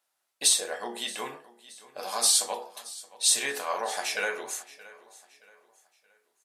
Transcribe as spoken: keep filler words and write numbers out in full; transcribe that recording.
Iserreḥ ugidun, dɣa ṣṣbeṭ, srid ɣer uḥacraruf.